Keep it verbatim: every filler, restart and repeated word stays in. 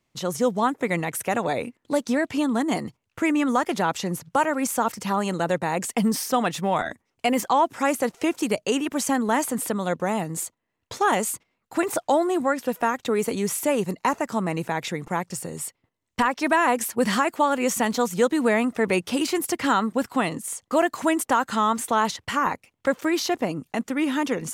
you'll want for your next getaway, like European linen, premium luggage options, buttery soft Italian leather bags, and so much more. And is all priced at fifty to eighty percent less than similar brands. Plus, Quince only works with factories that use safe and ethical manufacturing practices. Pack your bags with high-quality essentials you'll be wearing for vacations to come with Quince. Go to quince.com slash pack for free shipping and three